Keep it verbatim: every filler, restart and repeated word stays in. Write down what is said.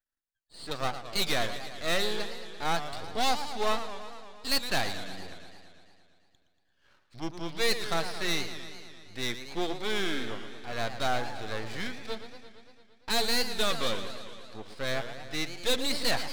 sera égal, elle, à trois fois la taille. Vous pouvez tracer des courbures à la base de la jupe à l'aide d'un bol pour faire des demi-cercles.